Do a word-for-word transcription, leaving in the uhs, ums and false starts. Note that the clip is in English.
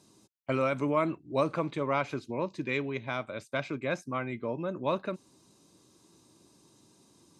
Hello, everyone. Welcome to Arash's World. Today we have a special guest, Marnie Goldman. Welcome.